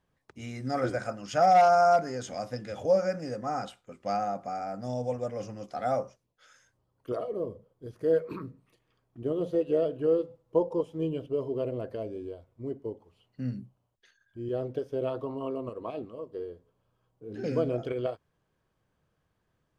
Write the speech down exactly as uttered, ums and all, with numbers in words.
Y no les dejan usar y eso, hacen que jueguen y demás, pues para pa no volverlos unos taraos. Claro, es que yo no sé, ya, yo pocos niños veo jugar en la calle ya, muy pocos. Mm. Y antes era como lo normal, ¿no? Que, eh, bueno, Sí, entre la,